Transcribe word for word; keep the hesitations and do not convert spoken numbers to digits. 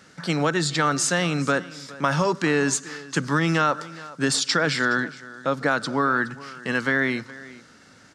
What is John saying? But my hope is to bring up this treasure of God's word in a very